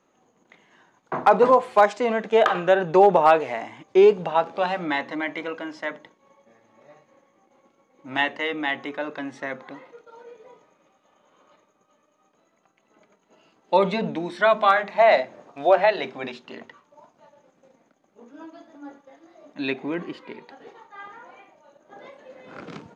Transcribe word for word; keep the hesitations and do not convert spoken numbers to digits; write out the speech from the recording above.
अब देखो first unit के अंदर दो भाग हैं, एक भाग तो है मैथमेटिकल कंसेप्ट, मैथमेटिकल कंसेप्ट, और जो दूसरा पार्ट है वो है लिक्विड स्टेट, लिक्विड स्टेट।